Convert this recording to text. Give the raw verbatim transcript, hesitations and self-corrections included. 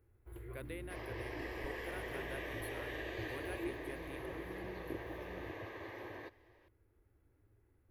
ਕਦੇ ਨਾ ਕਦੇ ਠੋਕਰਾਂ ਖਾਂਦਾ ਇਨਸਾਨ ਉਹਦਾ ਵੀ ਜਤੀ